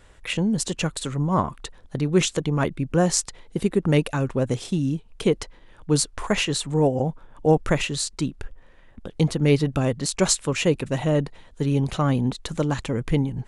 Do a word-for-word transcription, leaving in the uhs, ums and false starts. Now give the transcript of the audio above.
Mister Chuckster remarked that he wished that he might be blessed if he could make out whether he, Kit, was precious raw or precious deep, but intimated by a distrustful shake of the head that he inclined to the latter opinion.